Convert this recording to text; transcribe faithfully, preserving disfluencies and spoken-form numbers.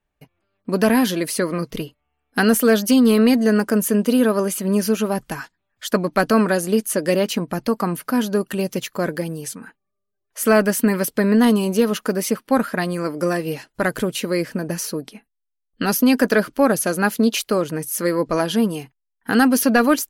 будоражили все внутри, а наслаждение медленно концентрировалось внизу живота, чтобы потом разлиться горячим потоком в каждую клеточку организма. Сладостные воспоминания девушка до сих пор хранила в голове, прокручивая их на досуге. Но с некоторых пор, осознав ничтожность своего положения, она бы с удовольствием